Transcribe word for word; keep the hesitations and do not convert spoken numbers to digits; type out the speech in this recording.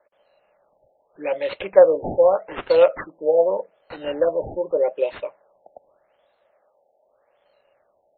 La mezquita del Shoah está situado en el lado sur de la plaza.